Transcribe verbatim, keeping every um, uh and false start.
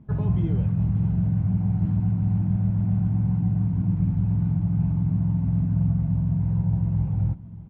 Turbo Buick.